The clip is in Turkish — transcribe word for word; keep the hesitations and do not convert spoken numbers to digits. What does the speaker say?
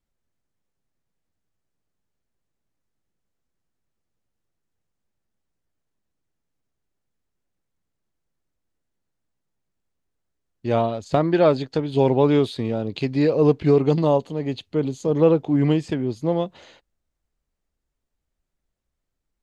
Ya sen birazcık tabii zorbalıyorsun yani. Kediyi alıp yorganın altına geçip böyle sarılarak uyumayı seviyorsun ama